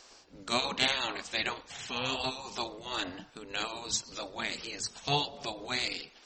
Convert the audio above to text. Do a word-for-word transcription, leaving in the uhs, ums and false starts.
go down if they don't follow the one who knows the way. He is called the way